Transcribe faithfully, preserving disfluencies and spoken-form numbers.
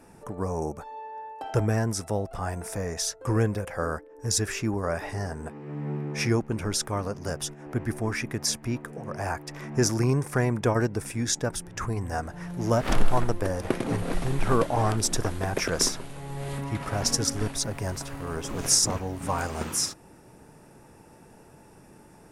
robe. The man's vulpine face grinned at her as if she were a hen. She opened her scarlet lips, but before she could speak or act, his lean frame darted the few steps between them, leapt upon the bed, and pinned her arms to the mattress. He pressed his lips against hers with subtle violence.